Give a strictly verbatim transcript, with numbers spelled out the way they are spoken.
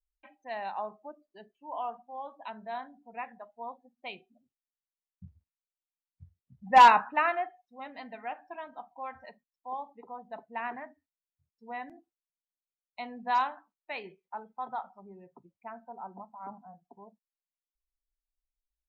uh, or put the true or false and then correct the false statement. The planets swim in the restaurant. Of course, it's false because the planets swim in the space. الفضاء. So here we cancel المطعم and put